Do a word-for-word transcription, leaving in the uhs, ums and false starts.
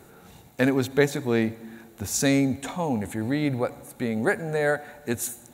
And it was basically the same tone. If you read what's being written there, it's